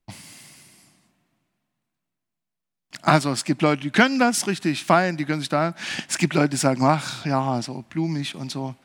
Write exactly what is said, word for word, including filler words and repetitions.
Also es gibt Leute, die können das richtig feiern, die können sich da. Es gibt Leute, die sagen, ach ja, so blumig und so.